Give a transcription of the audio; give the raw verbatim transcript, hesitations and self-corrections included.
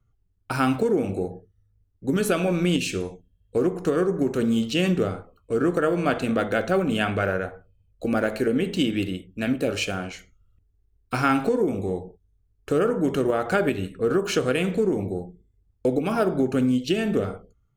aha nkurungo gumizamu omu maisho orukutora oruguuto nyigyendwa orukuraba omu matemba ga tawuni ya Mbarara kumara kilomita ibiri na mita rushanju. aha nkurungo tora oruguuto rwa kabiri orukushohora enkurungo oguma aha ruguuto nyigyendwa